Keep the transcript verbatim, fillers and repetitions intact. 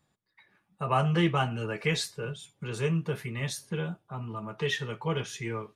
A banda i banda d'aquestes presenta finestra amb la mateixa decoració